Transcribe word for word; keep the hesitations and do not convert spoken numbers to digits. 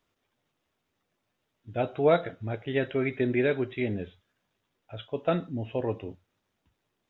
Datuak makillatu egiten dira gutxienez, askotan mozorrotu.